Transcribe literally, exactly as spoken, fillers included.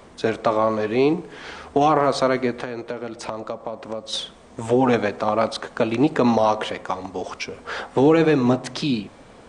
ձեր տղաներին, ու առհասարակ եթե այնտեղ էլ ցանկապատված որևէ տարածք կլինի, կմաքրեք ամբողջը, որևէ մտքի